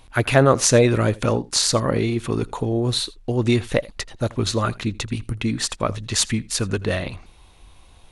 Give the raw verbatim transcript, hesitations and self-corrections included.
I cannot say that I felt sorry for the cause or the effect that was likely to be produced by the disputes of the day.